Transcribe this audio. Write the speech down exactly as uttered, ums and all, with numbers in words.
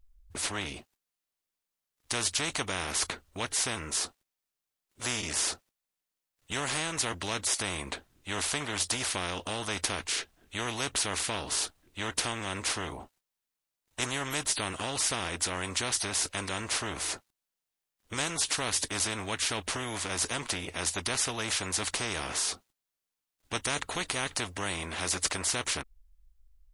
Free. Does Jacob ask, what sins? These. Your hands are blood-stained, your fingers defile all they touch, your lips are false, your tongue untrue. In your midst on all sides are injustice and untruth. Men's trust is in what shall prove as empty as the desolations of chaos. But that quick active brain has its conception.